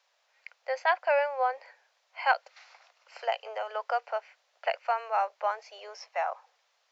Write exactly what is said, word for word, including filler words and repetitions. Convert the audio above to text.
The South Korean won held flat in the local platform while bonds yields fell.